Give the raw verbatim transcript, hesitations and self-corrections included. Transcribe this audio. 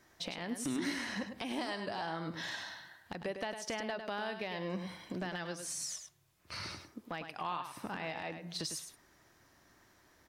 chance. Mm-hmm. and um, I bit that stand-up bug, and then I was like off. I, I just